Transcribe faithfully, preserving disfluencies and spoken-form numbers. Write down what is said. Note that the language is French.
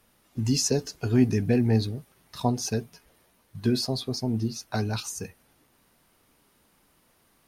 dix-sept rue des Belles Maisons, trente-sept, deux cent soixante-dix à Larçay